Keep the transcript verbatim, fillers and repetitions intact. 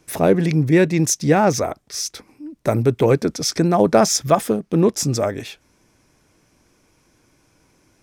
freiwilligen Wehrdienst Ja sagst, dann bedeutet es genau das. Waffe benutzen, sage ich.